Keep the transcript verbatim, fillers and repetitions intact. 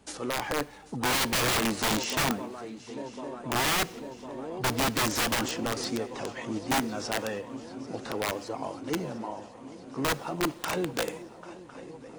اصطلاح گلوبالایزیشن باید بدید زبان شناسی توحیدی نظر متواضعانه ما. گلوب همون قلبه،